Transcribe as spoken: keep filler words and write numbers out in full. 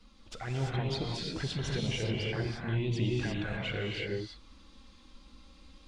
It's annual concerts, Christmas dinner shows, and New Year's Eve countdown shows.